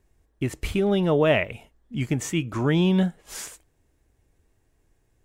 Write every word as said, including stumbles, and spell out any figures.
is peeling away. You can see green